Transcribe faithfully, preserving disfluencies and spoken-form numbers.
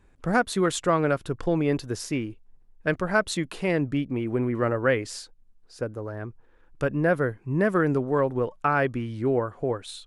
Perhaps you are strong enough to pull me into the sea, and perhaps you can beat me when we run a race," said the lamb, "but never, never in the world will I be your horse."